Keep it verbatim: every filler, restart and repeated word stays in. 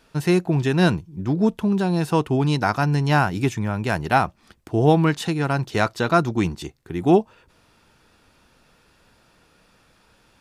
세액공제는 누구 통장에서 돈이 나갔느냐 이게 중요한 게 아니라 보험을 체결한 계약자가 누구인지, 그리고